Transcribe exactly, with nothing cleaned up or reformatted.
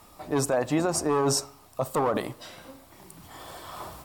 is that Jesus is authority.